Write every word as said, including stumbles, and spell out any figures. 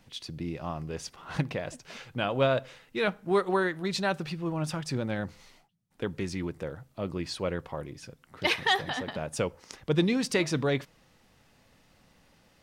to be on this podcast. No, well, you know, we're we're reaching out to the people we want to talk to, and they're they're busy with their ugly sweater parties at Christmas, things like that. So, but the news takes a break.